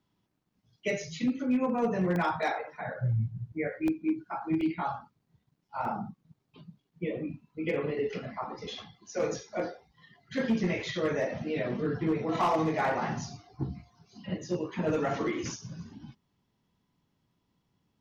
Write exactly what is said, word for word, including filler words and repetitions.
gets two from U of O, then we're knocked out entirely. We are we we we become um, you know we, we get omitted from the competition. So it's uh, tricky to make sure that you know we're doing we're following the guidelines, and so we're kind of the referees.